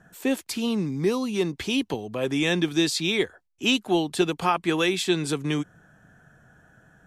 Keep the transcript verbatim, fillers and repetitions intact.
fifteen million people by the end of this year, equal to the populations of New